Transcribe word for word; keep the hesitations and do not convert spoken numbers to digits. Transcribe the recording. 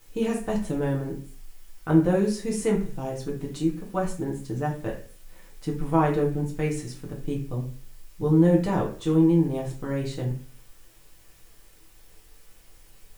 He has better moments, and those who sympathise with the Duke of Westminster's efforts to provide open spaces for the people will no doubt join in the aspiration.